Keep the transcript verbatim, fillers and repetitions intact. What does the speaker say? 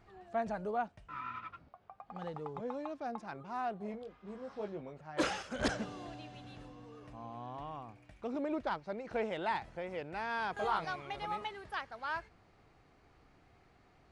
แฟนฉันดูป่ะไม่ได้ดูเฮ้ยเฮ้ยแล้วแฟนฉันพลาดพี่พี่ไม่ควรอยู่เมืองไทยดูดีวีดีดูอ๋อก็คือไม่รู้จักซันนี่เคยเห็นแหละเคยเห็นหน้าฝรั่งไม่ได้ว่าไม่รู้จักแต่ว่า